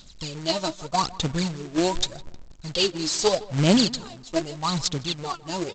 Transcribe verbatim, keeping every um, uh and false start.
They never forgot to bring me water, and gave me salt many times when the master did not know it.